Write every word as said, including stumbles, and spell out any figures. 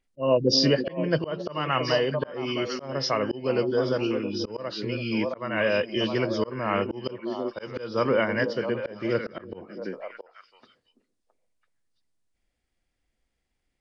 اه بس بيحتاج منك وقت طبعا عما يبدا يفهرس على جوجل، يبدا يظهر الزوار عشان يجي طبعا يجي لك زوار من على جوجل، فيبدا يظهر له اعلانات فتبدا تيجي لك الارباح.